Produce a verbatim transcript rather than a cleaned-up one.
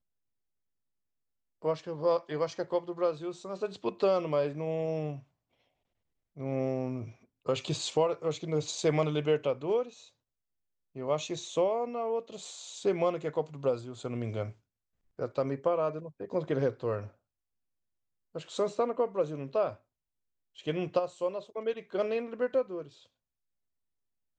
Eu acho que, eu eu acho que a Copa do Brasil o Santos está disputando, mas não, não. Eu acho que se fora, eu acho que nessa semana Libertadores. Eu acho que só na outra semana que é a Copa do Brasil, se eu não me engano. Ela tá meio parada, eu não sei quando que ele retorna. Acho que o Santos tá na Copa do Brasil, não tá? Acho que ele não tá só na Sul-Americana nem na Libertadores.